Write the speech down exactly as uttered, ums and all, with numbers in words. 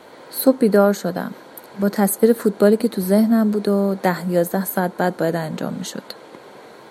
صبح بیدار شدم با تصویر فوتبالی که تو ذهنم بود و ده یازده ساعت بعد باید انجام میشد.